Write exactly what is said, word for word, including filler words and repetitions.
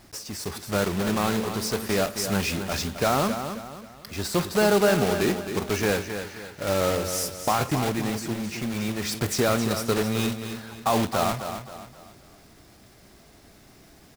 softwaru. Minimálně o to se F I A snaží a říká, že softwarové módy, protože uh, party módy nejsou ničím jiným než speciální nastavení auta,